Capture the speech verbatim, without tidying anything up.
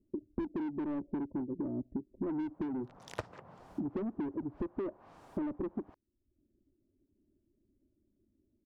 potrebbero essere collegati. La vittoria diciamo che rispetto alla prossima